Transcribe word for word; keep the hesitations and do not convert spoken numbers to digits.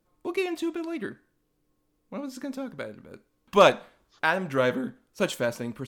We'll get into it a bit later. Well, I was just going to talk about it a bit. But Adam Driver, such a fascinating